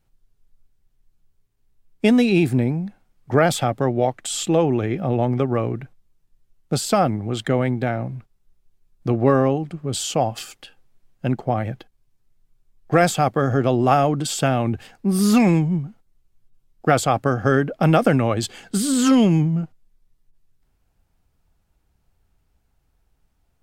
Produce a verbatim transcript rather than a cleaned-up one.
In the evening, Grasshopper walked slowly along the road. The sun was going down. The world was soft and quiet. Grasshopper heard a loud sound, zoom. Grasshopper heard another noise, zoom.